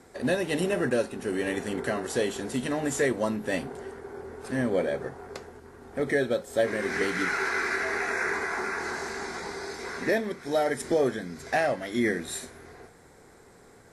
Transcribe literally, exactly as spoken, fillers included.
And then again, he never does contribute anything to conversations. He can only say one thing. Eh, whatever. Who cares about the cybernetic baby? Then with the loud explosions. Ow, my ears.